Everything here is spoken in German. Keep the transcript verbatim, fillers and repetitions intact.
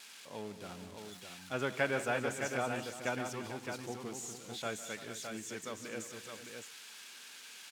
Oh dann. Also kann ja sein, dass es gar nicht, gar nicht so ein Hokuspokus-Scheißdreck ist, wie es jetzt auf den ersten